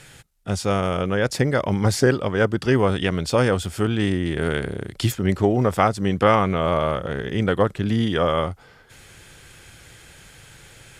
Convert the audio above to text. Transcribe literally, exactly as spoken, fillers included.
Altså, når jeg tænker om mig selv og hvad jeg bedriver, jamen så er jeg jo selvfølgelig øh, gift med min kone og far til mine børn, og øh, en, der godt kan lide, og